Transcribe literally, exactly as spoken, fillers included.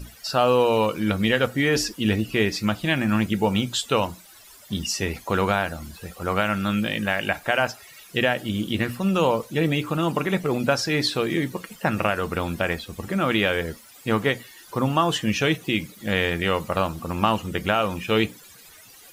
pasado los miré a los pibes y les dije, ¿se imaginan en un equipo mixto? Y se descolocaron, se descolocaron ¿no? la, las caras. Era, y, y en el fondo, y alguien me dijo, no, ¿por qué les preguntás eso? Y digo, ¿y por qué es tan raro preguntar eso? ¿Por qué no habría de...? Digo, ¿qué? Con un mouse y un joystick, eh, digo, perdón, con un mouse, un teclado, un joystick,